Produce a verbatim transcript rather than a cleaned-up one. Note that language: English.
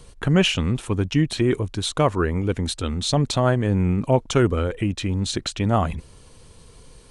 commissioned for the duty of discovering Livingstone sometime in October eighteen sixty-nine.